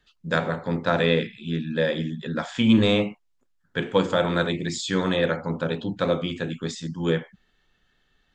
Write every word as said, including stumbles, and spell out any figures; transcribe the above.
dal raccontare il- il- la fine per poi fare una regressione e raccontare tutta la vita di questi due